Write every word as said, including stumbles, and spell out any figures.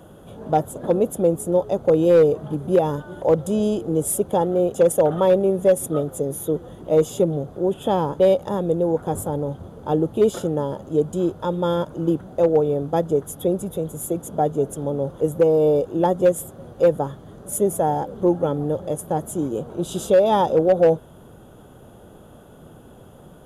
but commitment no ekoye bibia odi ne sika ne chese o mine investment so e hwemu wo twa de amene wo kasa no allocation na yedi ama leap ewo yen budget twenty twenty-six budget mono is the largest ever since our program no started. In Shishaya ewo ho